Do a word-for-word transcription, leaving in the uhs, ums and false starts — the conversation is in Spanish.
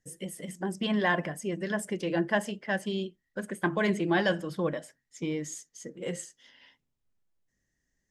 es, es más bien larga, sí, es de las que llegan casi, casi, pues que están por encima de las dos horas. Sí, es, es,